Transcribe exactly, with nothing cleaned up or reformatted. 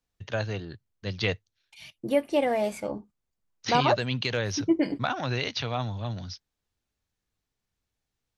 detrás del, del jet. Yo quiero eso. Sí, ¿Vamos? yo también quiero eso. Vamos, de hecho, vamos, vamos.